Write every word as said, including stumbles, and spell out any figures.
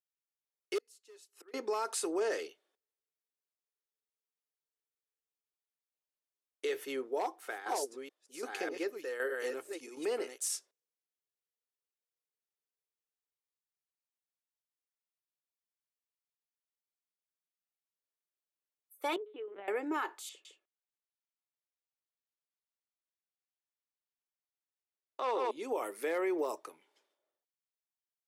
It's just three blocks away. If you walk fast, oh, you can get there in a few minutes. Thank you very much. Oh, you are very welcome.